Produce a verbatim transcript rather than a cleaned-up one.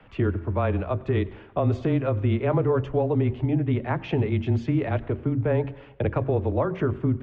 Here to provide an update on the state of the Amador Tuolumne Community Action Agency, A T C A Food Bank, and a couple of the larger food